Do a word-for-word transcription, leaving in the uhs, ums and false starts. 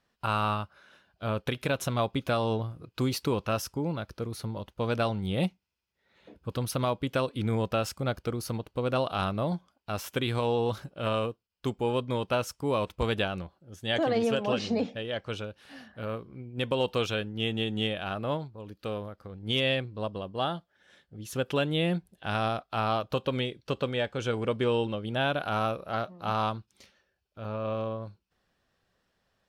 A trikrát sa ma opýtal tú istú otázku, na ktorú som odpovedal nie. Potom sa ma opýtal inú otázku, na ktorú som odpovedal áno a strihol uh, tú pôvodnú otázku a odpoveď áno. S nejakým vysvetlením. Hej, akože uh, nebolo to, že nie, nie, nie, áno. Boli to ako nie, bla, bla, bla. Vysvetlenie. A, a toto, mi, toto mi akože urobil novinár a, a, a uh,